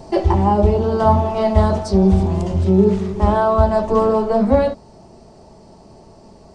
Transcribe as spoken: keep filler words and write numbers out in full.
I've been long enough to find you. I wanna pull the hurt